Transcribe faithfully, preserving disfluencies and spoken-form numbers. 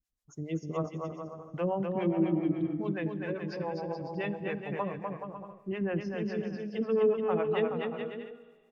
C'est ça. Donc, heu, pour les élèves qui sont bien performants, bien assis, ils le travaillent bien,